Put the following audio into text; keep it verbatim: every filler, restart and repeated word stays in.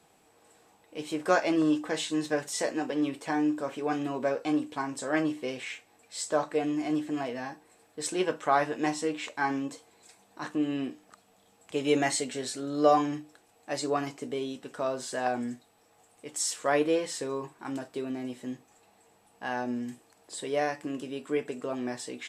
If you've got any questions about setting up a new tank, or if you want to know about any plants or any fish, stocking, anything like that, just leave a private message and I can give you a message as long as you want it to be, because um, it's Friday, so I'm not doing anything. Um, so yeah, I can give you a great big long message.